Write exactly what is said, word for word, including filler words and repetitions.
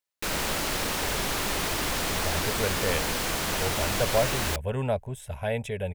బ్యాంకుకు వెళ్తే ఓ గంట పాటు ఎవరూ నాకు సహాయం చేయడానికి